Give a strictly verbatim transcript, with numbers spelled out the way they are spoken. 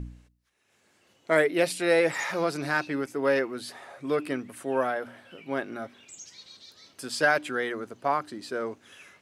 All right, yesterday I wasn't happy with the way it was looking before I went in a, to saturate it with epoxy, so